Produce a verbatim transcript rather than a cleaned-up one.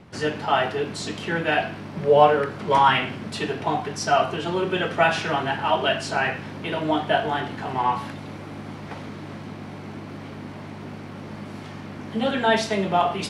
zip tie to secure that water line to the pump itself. There's a little bit of pressure on the outlet side. You don't want that line to come off. Another nice thing about these